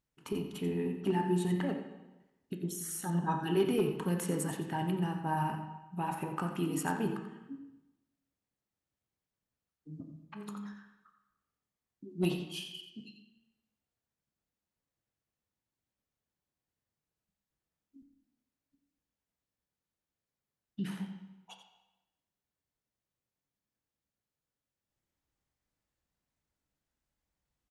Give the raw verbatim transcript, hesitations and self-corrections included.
c'est qu'il a besoin d'aide. Et puis, ça ne va pas l'aider. Prendre ces amphétamines là va, va faire qu'empirer sa vie. Oui.